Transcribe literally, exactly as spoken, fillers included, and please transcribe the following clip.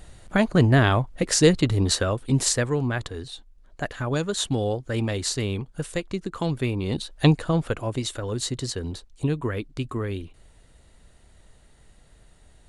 Franklin now exerted himself in several matters that, however small they may seem, affected the convenience and comfort of his fellow citizens in a great degree.